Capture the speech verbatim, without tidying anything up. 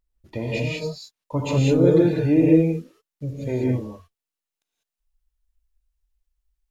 tensions, continued healing in favor.